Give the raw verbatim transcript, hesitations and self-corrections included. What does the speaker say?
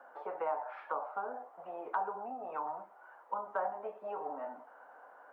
Werkstoffe wie Aluminium und seine Legierungen